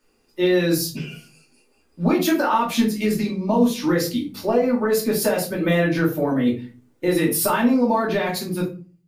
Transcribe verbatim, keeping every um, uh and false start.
is which of the options is the most risky? Play risk assessment manager for me. Is it signing Lamar Jackson to